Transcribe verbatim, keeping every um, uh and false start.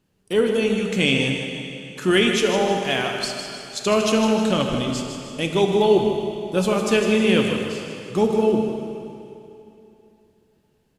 everything you can, create your own apps, start your own companies, and go global. That's what I tell any of us. Go global.